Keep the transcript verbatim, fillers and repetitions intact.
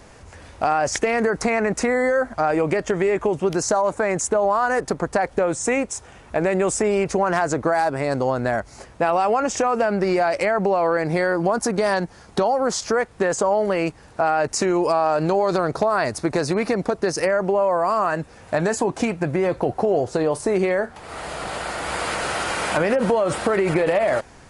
Uh, standard tan interior. Uh, you'll get your vehicles with the cellophane still on it to protect those seats, and then you'll see each one has a grab handle in there. Now I want to show them the uh, air blower in here. Once again, don't restrict this only uh, to uh, northern clients, because we can put this air blower on and this will keep the vehicle cool. So you'll see here, I mean, it blows pretty good air.